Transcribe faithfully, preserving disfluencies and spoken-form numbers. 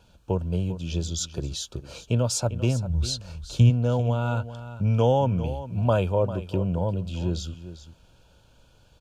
por meio de Jesus Cristo. E nós sabemos que não há nome maior do que o nome de Jesus.